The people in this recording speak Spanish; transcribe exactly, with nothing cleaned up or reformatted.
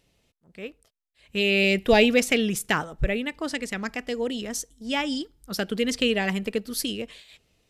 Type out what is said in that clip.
¿Ok? Eh, tú ahí ves el listado, pero hay una cosa que se llama categorías y ahí, o sea, tú tienes que ir a la gente que tú sigues